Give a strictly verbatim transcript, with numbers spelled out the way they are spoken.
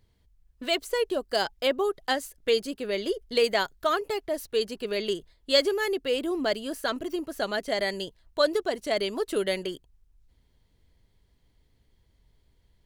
Website యొక్క about అస్ పేజీకి వెళ్లి లేదా కాంటాక్ట్ అస్ పేజీకి వెళ్లి యజమాని పేరు మరియు సంప్రదింపు సమాచారాన్ని పొందుపరిచారేమో చూడండి.